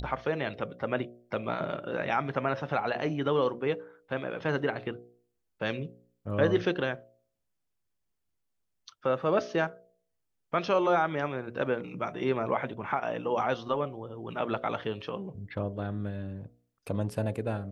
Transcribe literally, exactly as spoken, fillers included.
انت حرفيا يعني، طب طب مالي، طب ما يا عم، طب ما انا اسافر على اي دوله اوروبيه، فاهم، يبقى فيها تقدير على كده، فاهمني. فهي دي اه. الفكره يعني. ف- فبس يعني، فان شاء الله يا عم، يا عم نتقابل بعد ايه ما الواحد يكون حقق اللي هو عايزه دون، و- ونقابلك على خير ان شاء الله. ان شاء الله يا عم، كمان سنة كده